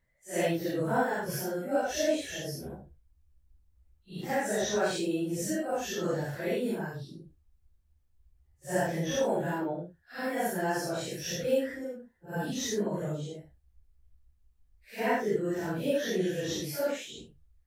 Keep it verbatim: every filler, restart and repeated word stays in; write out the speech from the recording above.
Zaintrygowana postanowiła przejść przez nią. I tak zaczęła się jej niezwykła przygoda w krainie magii. Za tęczową bramą Hania znalazła się w przepięknym, magicznym ogrodzie. Kwiaty były tam większe niż w rzeczywistości,